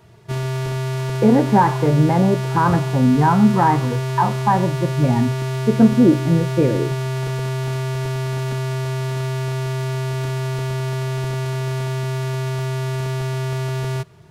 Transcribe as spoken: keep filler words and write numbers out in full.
It attracted many promising young drivers outside of Japan to compete in the series.